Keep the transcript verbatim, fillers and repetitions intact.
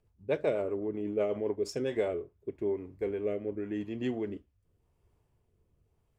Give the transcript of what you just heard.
Dakar woni laamorgo Sénégal ko toon galle laamorɗo leydi ndi woni